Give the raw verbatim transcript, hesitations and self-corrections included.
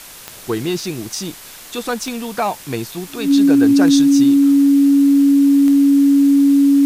毁灭性武器，就算进入到美苏对峙的冷战时期。